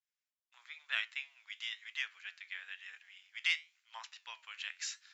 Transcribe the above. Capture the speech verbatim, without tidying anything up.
moving back, I think we did we did a project together, didn't we? We did multiple projects.